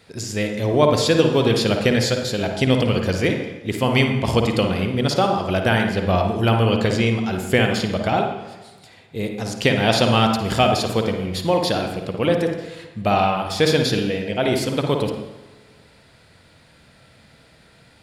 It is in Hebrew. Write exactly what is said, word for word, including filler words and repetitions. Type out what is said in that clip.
זה אירוע בסדר גודל של הכנס, של הקינות המרכזי, לפעמים פחות עיתונאים מן הסתם, אבל עדיין זה באולם המרכזי עם אלפי אנשים בקהל. אז כן, היה שם תמיכה בשפות ימין שמאל, כשהאלפיות הבולטת, בששן של נראה לי עשרים דקות,